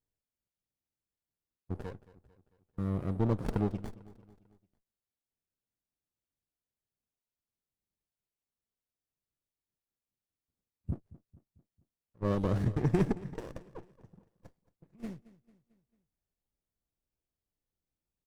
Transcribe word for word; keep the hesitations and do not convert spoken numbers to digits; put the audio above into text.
Ok. Un, un bon apport calorique. Voilà.